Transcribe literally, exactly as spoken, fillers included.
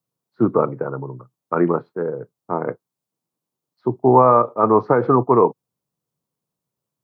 スーパーみたいなものがありまして、はい。そこは、あの、最初の頃、